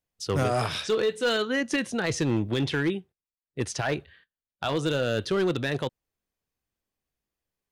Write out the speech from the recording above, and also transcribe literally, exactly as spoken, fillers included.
So uh. so it's uh, it's it's nice and wintry. It's tight. I was at a touring with a band called